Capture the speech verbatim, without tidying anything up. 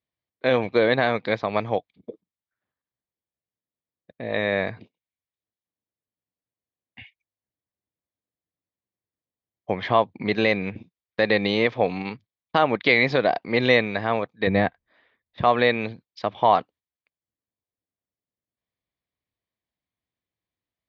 เออผมเกิดไม่ทันผมเกิดสองพันหกเออผมชอบมิดเลนแต่เดี๋ยวนี้ผมถ้าหมดเก่งที่สุดอะมิดเลนนะฮะหมดเดี๋ยวเนี้ยชอบเล่นซัพพอร์ต